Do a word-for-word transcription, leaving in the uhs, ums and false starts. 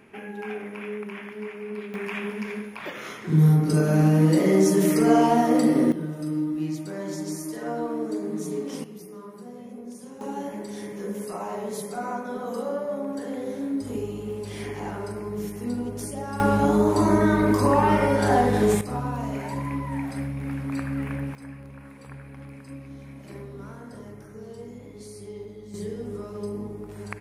My blood is a flood of rubies, precious stones. It keeps my veins hot. The fire's found a home in me. I move through town. I'm quiet like a fire. And my necklace is a rope.